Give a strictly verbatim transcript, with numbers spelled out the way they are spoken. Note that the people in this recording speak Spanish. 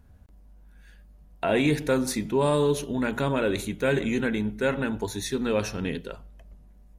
Ahí están situados una cámara digital y una linterna en posición de bayoneta.